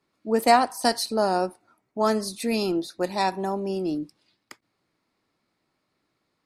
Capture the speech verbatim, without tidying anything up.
Without such love, one's dreams would have no meaning.